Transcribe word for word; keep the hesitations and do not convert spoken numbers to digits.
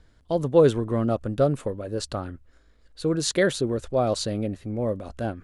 All the boys were grown up and done for by this time, so it is scarcely worthwhile saying anything more about them.